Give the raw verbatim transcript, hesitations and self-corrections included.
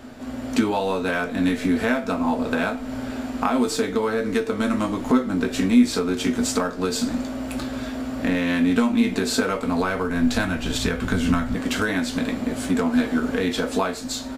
do all of that, and if you have done all of that, I would say go ahead and get the minimum equipment that you need so that you can start listening. And you don't need to set up an elaborate antenna just yet because you're not going to be transmitting if you don't have your A H F license.